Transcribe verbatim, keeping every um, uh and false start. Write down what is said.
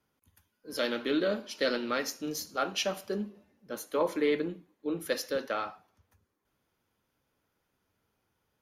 Seine Bilder stellen meistens Landschaften, das Dorfleben und Feste dar.